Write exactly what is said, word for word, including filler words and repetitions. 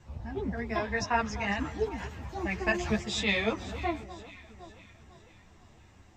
Oh, here we go. Here's Hobbs again. Like fetch with the shoe.